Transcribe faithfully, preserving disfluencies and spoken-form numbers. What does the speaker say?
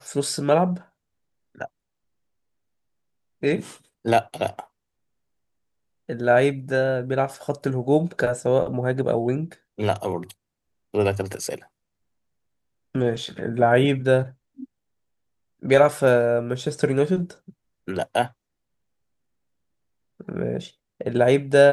في نص الملعب. لا. ايه؟ لا لا. اللعيب ده بيلعب في خط الهجوم كسواء مهاجم او وينج؟ لا برضه. دول تلات أسئلة. ماشي، اللعيب ده بيلعب في مانشستر يونايتد؟ لا. ماشي، اللعيب ده